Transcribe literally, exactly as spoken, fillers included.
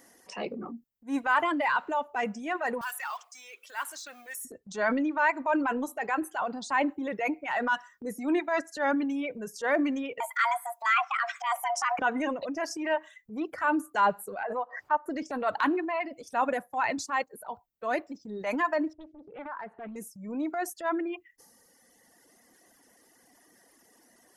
teilgenommen. Wie war dann der Ablauf bei dir? Weil du hast ja auch die klassische Miss Germany-Wahl gewonnen. Man muss da ganz klar unterscheiden. Viele denken ja immer Miss Universe Germany, Miss Germany ist alles das Gleiche, aber das sind schon gravierende Unterschiede. Wie kam es dazu? Also hast du dich dann dort angemeldet? Ich glaube, der Vorentscheid ist auch deutlich länger, wenn ich mich nicht irre, als bei Miss Universe Germany.